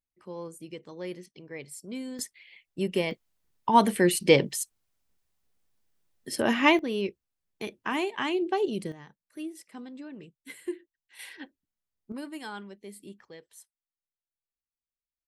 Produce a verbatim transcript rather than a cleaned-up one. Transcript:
You get the latest and greatest news. You get all the first dibs. So I highly, I I I invite you to that. Please come and join me. Moving on with this eclipse.